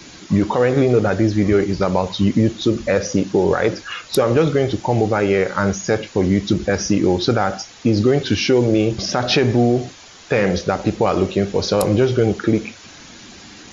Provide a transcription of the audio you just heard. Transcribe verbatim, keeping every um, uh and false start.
you currently know that this video is about YouTube S E O, right? So I'm just going to come over here and search for YouTube S E O, so that it's going to show me searchable terms that people are looking for. So I'm just going to click